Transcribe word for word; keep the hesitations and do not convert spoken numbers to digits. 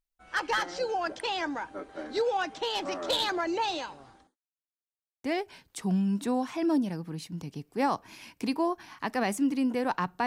I got you on camera. You on candid camera now. 를 종조 할머니라고 부르시면 되겠고요. 그리고 아까 말씀드린 대로 아빠